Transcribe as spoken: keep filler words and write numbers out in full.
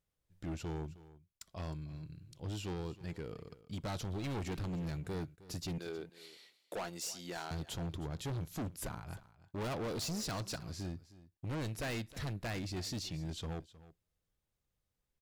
比如说，嗯，我是说那个以巴冲突，因为我觉得他们两个之间的关系啊、冲突啊，就很复杂啦。我要我其实想要讲的是，我们人在看待一些事情的时候，